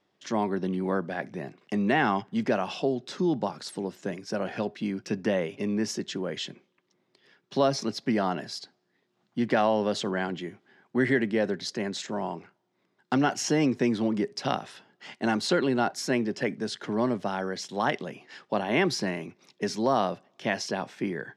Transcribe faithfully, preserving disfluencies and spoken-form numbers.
stronger than you were back then. And now you've got a whole toolbox full of things that'll help you today in this situation. Plus, let's be honest, you've got all of us around you. We're here together to stand strong. I'm not saying things won't get tough, and I'm certainly not saying to take this coronavirus lightly. What I am saying is love casts out fear.